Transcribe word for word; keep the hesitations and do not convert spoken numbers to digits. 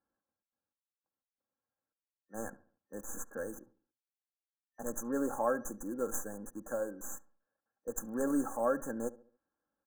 man, it's just crazy. And it's really hard to do those things because it's really hard to make